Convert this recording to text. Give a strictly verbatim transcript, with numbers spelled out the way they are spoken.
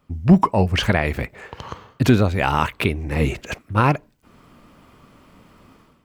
boek over schrijven. En toen dacht ik, ja, kind, nee. Maar